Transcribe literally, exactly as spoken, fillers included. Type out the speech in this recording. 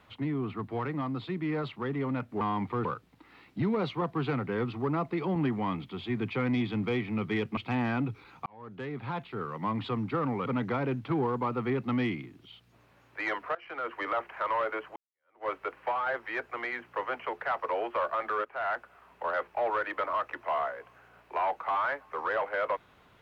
News reporting on the C B S radio network. U S representatives were not the only ones to see the Chinese invasion of Vietnam firsthand. Our Dave Hatcher, among some journalists, in a guided tour by the Vietnamese. The impression as we left Hanoi this weekend was that five Vietnamese provincial capitals are under attack or have already been occupied. Lao Cai, the railhead